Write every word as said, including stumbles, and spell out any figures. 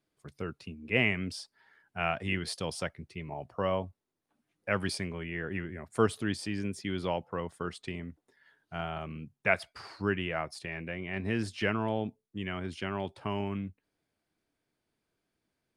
for thirteen games. Uh, he was still second team all pro every single year. He, you know, first three seasons, he was all pro first team. Um, that's pretty outstanding. And his general, you know, his general tone